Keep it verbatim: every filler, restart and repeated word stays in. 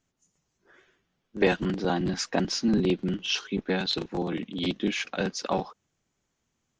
Während seines ganzen Lebens schrieb er sowohl Jiddisch als auch